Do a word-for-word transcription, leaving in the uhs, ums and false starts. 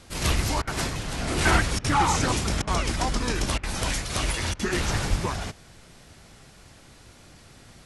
Coming in! Engaging front!